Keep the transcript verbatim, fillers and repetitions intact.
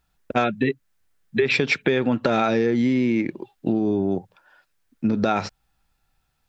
Tá, de- deixa eu te perguntar, aí o, no da